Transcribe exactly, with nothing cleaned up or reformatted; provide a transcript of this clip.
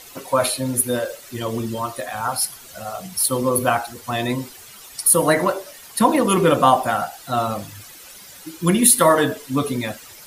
the questions that, you know, we want to ask. Um, so it goes back to the planning. So like what, tell me a little bit about that. Um, when you started looking at